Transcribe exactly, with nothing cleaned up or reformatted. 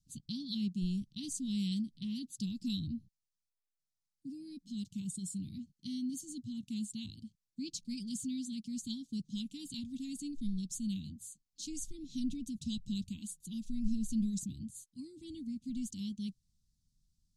L I B S Y N ads dot com. You're a podcast listener, and this is a podcast ad. Reach great listeners like yourself with podcast advertising from Libsyn Ads. Choose from hundreds of top podcasts offering host endorsements, or run a reproduced ad like